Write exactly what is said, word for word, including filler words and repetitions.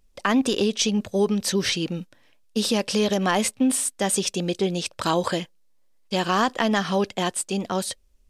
Anti-Aging-Proben zuschieben. Ich erkläre meistens, dass ich die Mittel nicht brauche. Der Rat einer Hautärztin aus